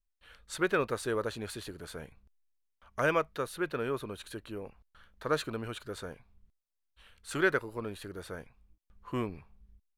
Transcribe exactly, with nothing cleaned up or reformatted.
すべての達成を私に伏せしてください。誤ったすべての要素の蓄積を正しく飲み干してください。優れた心にしてください。不運、